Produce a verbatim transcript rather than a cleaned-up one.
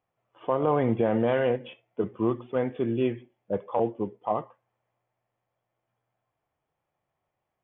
Following their marriage, the Brookes went to live at Colebrook Park.